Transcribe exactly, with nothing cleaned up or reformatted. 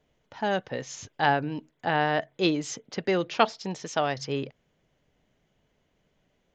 purpose um, uh, is to build trust in society